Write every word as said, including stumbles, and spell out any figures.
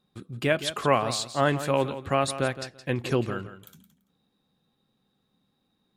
Gapps Cross, Einfeld, Prospect, and Kilburn.